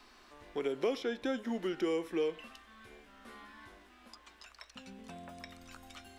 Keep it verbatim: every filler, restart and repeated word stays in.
Und dann wahrscheinlich der Jubeldörfler.